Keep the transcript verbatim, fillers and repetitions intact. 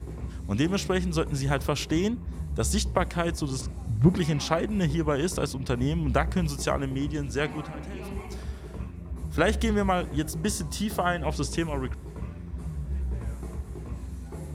Und dementsprechend sollten Sie halt verstehen, dass Sichtbarkeit so das wirklich Entscheidende hierbei ist als Unternehmen und da können soziale Medien sehr gut halt helfen. Vielleicht gehen wir mal jetzt ein bisschen tiefer ein auf das Thema Recruiting.